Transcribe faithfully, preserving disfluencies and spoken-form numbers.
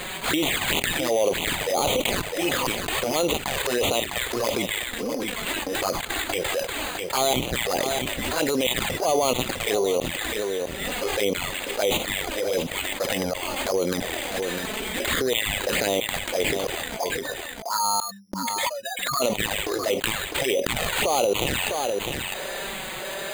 He's getting a lot of, I think he's the ones that are saying, will not be, will not be, R M, one hundred meters, well, one, get a real, get a real, the theme, base, get a real, in the government, correct, the same, basically, um, so that's kind of, they see it, spiders, spiders,